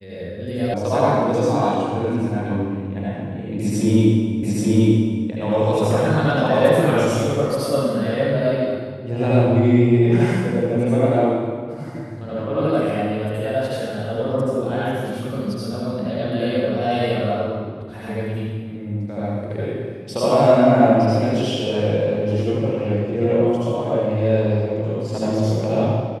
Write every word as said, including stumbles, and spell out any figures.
اللي هي بصراحة كنت بسمع شوبير من زمان أوي، يعني من سنين من سنين، يعني هو خلاص انا انا اتعرفت على شوبير اصلا من ايام الايكو. يا لهوي ده ده من زمان أوي. ما انا بقول لك يعني ما تقلقش، انا انا برضه عارف شوبير من زمان من ايام الايكو والايه بقى والحاجات دي. مم، فاهمك أيوة. بصراحة أنا ما سمعتش آه، لجوكر كتير أوي بصراحة، يعني هي زي ما قلت سنة سمعتها.